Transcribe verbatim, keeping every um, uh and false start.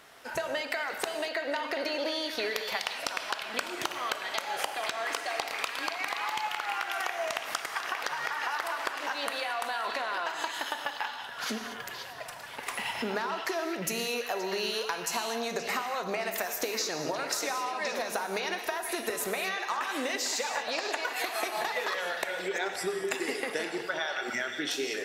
Filmmaker, filmmaker Malcolm D. Lee here to catch us up on new drama and the star-studded B B L Malcolm. Malcolm D. Lee, I'm telling you, the power of manifestation works, y'all, because I manifested this man on this show. You did. You absolutely did. Thank you for having me. I appreciate it.